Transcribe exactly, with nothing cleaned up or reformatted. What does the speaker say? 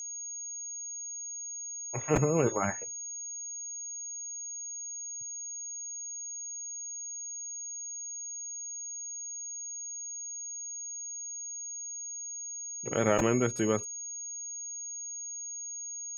Me imagino. Realmente estoy bastante